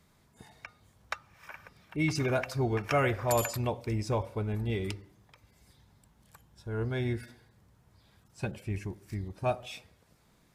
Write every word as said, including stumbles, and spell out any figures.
easy with that tool, but very hard to knock these off when they're new. So remove centrifugal clutch.